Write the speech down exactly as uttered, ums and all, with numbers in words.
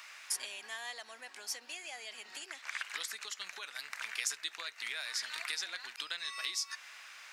Eh, nada del amor me produce envidia de Argentina. Los ticos concuerdan en que este tipo de actividades enriquece la cultura en el país.